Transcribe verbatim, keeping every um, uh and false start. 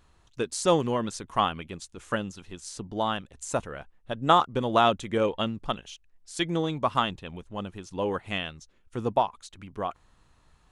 that so enormous a crime against the friends of his sublime et cetera had not been allowed to go unpunished, signaling behind him with one of his lower hands for the box to be brought.